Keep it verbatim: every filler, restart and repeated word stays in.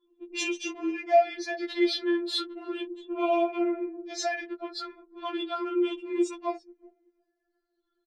System of Legality's education and supported law decided to put some money down and make use of us.